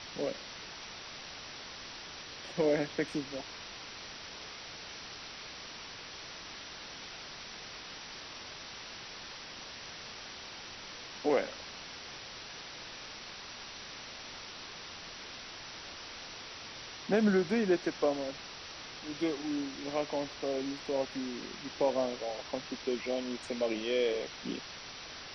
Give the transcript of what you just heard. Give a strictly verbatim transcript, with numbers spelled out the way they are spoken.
Ouais, ouais, effectivement. Ouais, même le deux il était pas mal. Le deux où il raconte euh, l'histoire du, du parrain, genre, quand il était jeune, il s'est marié, et puis